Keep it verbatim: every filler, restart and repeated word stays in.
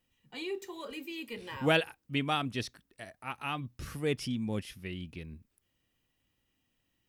Are you totally vegan now? Well, my mum just... Uh, I, I'm pretty much vegan.